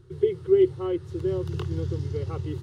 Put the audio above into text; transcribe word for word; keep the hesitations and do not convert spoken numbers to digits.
The big great heights, so they're obviously not going to be very happy.